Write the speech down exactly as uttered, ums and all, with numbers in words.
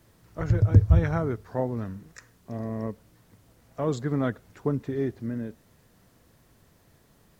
Actually, I, I have a problem. Uh, I was given like twenty-eight minute